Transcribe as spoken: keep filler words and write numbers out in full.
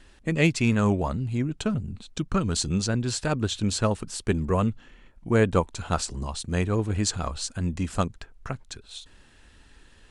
In eighteen oh one he returned to Pirmesens and established himself at Spinbronn, where Doctor Hasselnost made over his house and defunct practice.